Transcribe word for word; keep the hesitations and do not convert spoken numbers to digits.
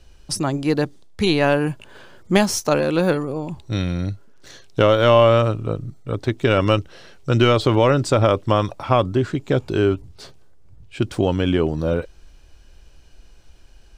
såna G D P R-mästare, eller hur? Mm. Ja, ja, jag tycker det. Men, men du, alltså var det inte så här att man hade skickat ut tjugotvå miljoner